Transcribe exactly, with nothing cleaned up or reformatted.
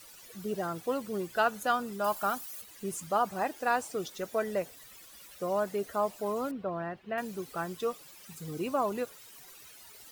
भिरांकूळ भुंयकाप जावन लोकांक हिसबाभायर त्रास सोंसचे पडले. तो देखाव पळोवन दोळ्यांतल्यान दुकांच्यो झरी व्हांवल्यो.